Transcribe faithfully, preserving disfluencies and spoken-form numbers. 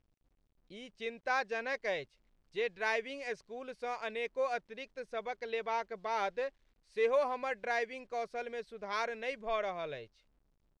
ई चिन्ताजनक अछि जे ड्राइविंग स्कूलसँ अनेको अतिरिक्त सबक लेबाक बाद सेहो हमर ड्राइविंग कौशलमे सुधार नहि भऽ रहल अछि।